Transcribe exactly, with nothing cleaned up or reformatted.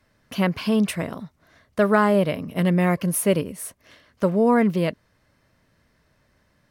campaign trail, the rioting in American cities, the war in Vietnam.